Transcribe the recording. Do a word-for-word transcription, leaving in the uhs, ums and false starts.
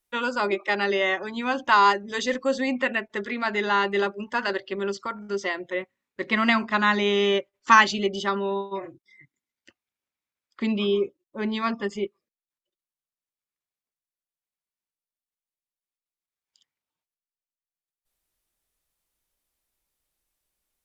Non lo so che canale è, ogni volta lo cerco su internet prima della, della puntata perché me lo scordo sempre, perché non è un canale facile, diciamo, quindi ogni volta sì.